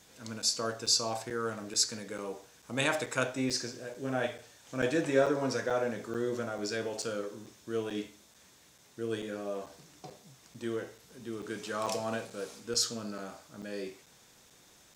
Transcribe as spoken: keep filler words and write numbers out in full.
I'm going to start this off here, and I'm just going to go, I may have to cut these because when I when I did the other ones, I got in a groove and I was able to really, really uh, do it, do a good job on it. But this one, uh, I may